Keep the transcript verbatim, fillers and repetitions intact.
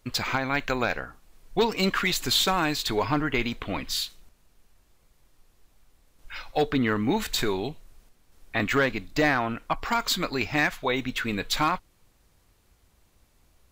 to highlight the letter. We'll increase the size to one hundred eighty points. Open your Move tool and drag it down approximately halfway between the top